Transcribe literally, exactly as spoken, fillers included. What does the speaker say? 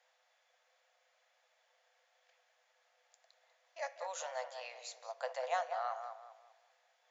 Я тоже надеюсь, благодаря нам.